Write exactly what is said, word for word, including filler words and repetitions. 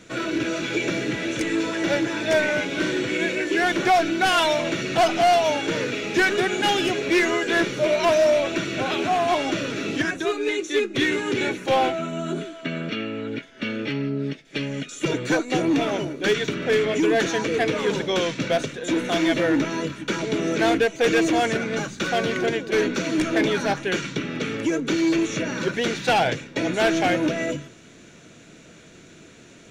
You don't know, oh oh, you don't know you're beautiful, oh oh, you don't make you beautiful. So come on. They used to play One Direction ten years ago, best song ever. Now they play this one in twenty twenty-three, ten years after. You're being shy. You're being shy. I'm not shy.